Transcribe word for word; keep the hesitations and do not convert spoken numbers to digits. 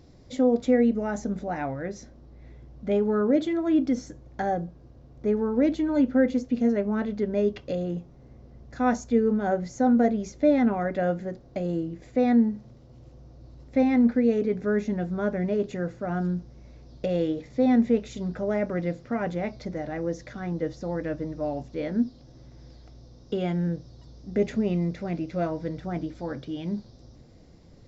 cherry blossom flowers. They were originally dis uh, they were originally purchased because I wanted to make a costume of somebody's fan art of a fan fan created version of Mother Nature from a fan fiction collaborative project that I was kind of sort of involved in in between twenty twelve and twenty fourteen.